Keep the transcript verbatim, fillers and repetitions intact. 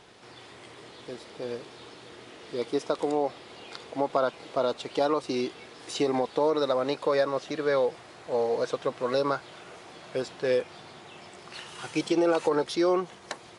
Este, y aquí está como, como para, para chequearlo si, si el motor del abanico ya no sirve o, o es otro problema. Este, aquí tiene la conexión